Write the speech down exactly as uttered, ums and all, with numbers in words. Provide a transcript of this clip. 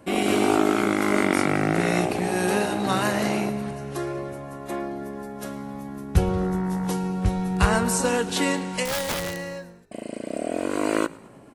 Make her mine. I'm searching.